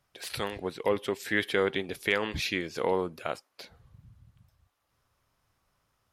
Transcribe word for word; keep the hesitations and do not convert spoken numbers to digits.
The song was also featured in the film "She's All Dust".